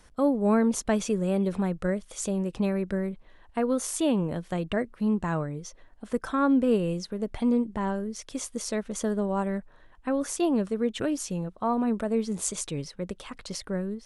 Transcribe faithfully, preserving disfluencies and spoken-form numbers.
O warm, spicy land of my birth, sang the canary bird, I will sing of thy dark green bowers, of the calm bays where the pendant boughs kiss the surface of the water. I will sing of the rejoicing of all my brothers and sisters where the cactus grows.